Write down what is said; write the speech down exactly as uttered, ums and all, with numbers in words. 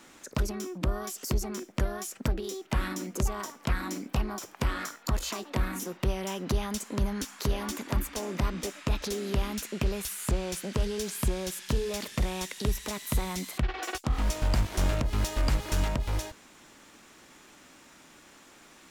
Сквозим босс, сузим тос, по битам, тузатам, эмокта, от шайтан. Суперагент, мином кент, танцполда, бета клиент, глиссис, делильсис, киллер трек, юз процент.